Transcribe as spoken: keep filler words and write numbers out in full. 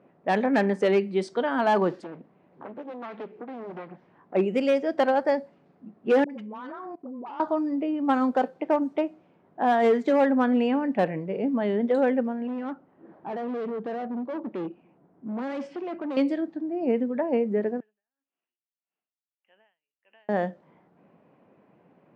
దాంట్లో నన్ను సెలెక్ట్ చేసుకొని అలాగొచ్చాను. అంటే నాకు ఎప్పుడు ఇది లేదు. తర్వాత ఏమంటే మనం బాగుండి మనం కరెక్ట్‌గా ఉంటే ఎదుటి వాళ్ళు మనల్ని ఏమంటారండి? మన ఎదుటి వాళ్ళు మనల్ని ఏమ అడగలేరు. తర్వాత ఇంకొకటి మన ఇష్టం లేకుండా ఏం జరుగుతుంది? ఏది కూడా ఏది జరగదు కదా! ఇక్కడ